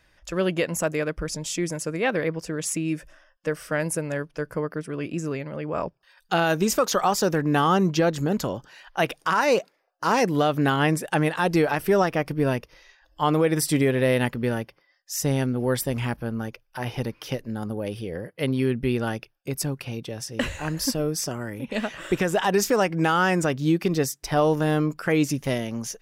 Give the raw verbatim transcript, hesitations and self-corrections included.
to really get inside the other person's shoes. And so, yeah, they're able to receive their friends and their their coworkers really easily and really well. Uh, these folks are also, they're non-judgmental. Like, I I love nines. I mean, I do. I feel like I could be like on the way to the studio today and I could be like, Sam, the worst thing happened. Like, I hit a kitten on the way here. And you would be like, it's okay, Jesse. I'm so sorry. Yeah. Because I just feel like nines, like, you can just tell them crazy things